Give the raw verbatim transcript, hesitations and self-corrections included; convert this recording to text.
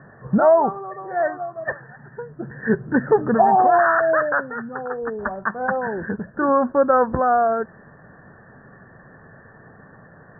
No! No, no, no, yes. no, no, no. I'm gonna oh, record. No, I fell. Do it for the vlog.